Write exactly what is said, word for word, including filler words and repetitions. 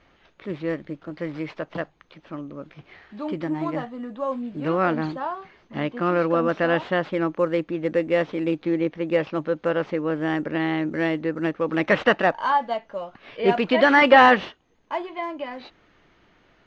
Plusieurs, puis quand elle dit je t'attrape, tu prends le doigt. Puis donc tu tout le monde avait le doigt au milieu, voilà. Comme ça. Et quand le roi va à la chasse, il emporte des pieds de bégasse, il les tue, les frégasses, l'on peut pas à ses voisins, brin, brin, deux brins, trois brins, quand je t'attrape. Ah d'accord. Et, et après, puis tu donnes un gage. Ah, il y avait un gage.